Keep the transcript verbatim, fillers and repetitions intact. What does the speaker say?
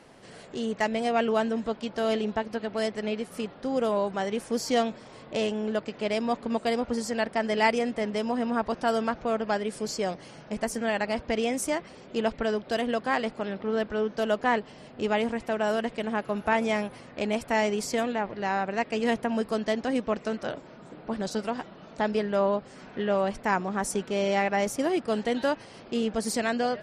y también evaluando un poquito el impacto que puede tener Fitur o Madrid Fusión en lo que queremos, cómo queremos posicionar Candelaria. Entendemos, hemos apostado más por Madrid Fusión. Está siendo una gran experiencia y los productores locales, con el Club de Producto Local y varios restauradores que nos acompañan en esta edición, la, la verdad que ellos están muy contentos y por tanto, pues nosotros también lo, lo estamos. Así que agradecidos y contentos y posicionando